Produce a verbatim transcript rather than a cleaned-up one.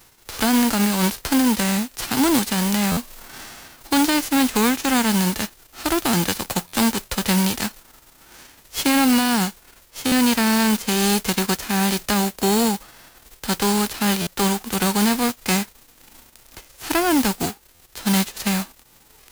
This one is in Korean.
불안감이 엄습하는데 잠은 오지 않네요. 혼자 있으면 좋을 줄 알았는데 하루도 안 돼서 걱정부터 됩니다. 시은엄마, 시은이랑 제이 데리고 잘 있다 오고 나도 잘 있도록 노력은 해볼게. 사랑한다고 전해주세요.